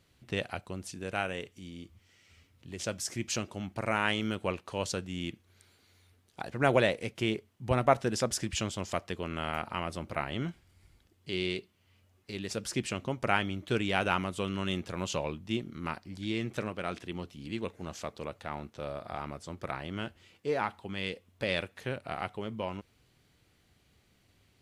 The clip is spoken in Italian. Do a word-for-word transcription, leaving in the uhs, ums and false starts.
a considerare i, le subscription con Prime qualcosa di... Ah, il problema qual è? È che buona parte delle subscription sono fatte con uh, Amazon Prime e, e le subscription con Prime in teoria ad Amazon non entrano soldi, ma gli entrano per altri motivi. Qualcuno ha fatto l'account a Amazon Prime e ha come perk, ha come bonus